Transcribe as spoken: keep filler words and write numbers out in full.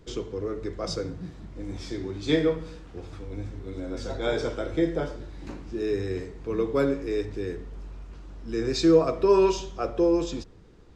Por ver qué pasa en, en ese bolillero o en la sacada de esas tarjetas, eh, por lo cual este, les deseo a todos, a todos